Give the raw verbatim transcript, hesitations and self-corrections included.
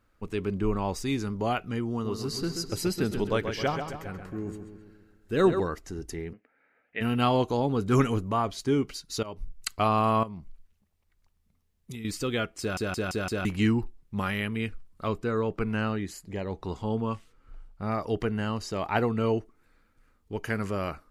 what they've been doing all season, but maybe one of those assist, assistants would like a shot to kind of prove their worth to the team. You know, now Oklahoma's doing it with Bob Stoops. So, um, you still got uh, uh, uh, U, Miami out there open now. You got Oklahoma uh, open now. So I don't know what kind of a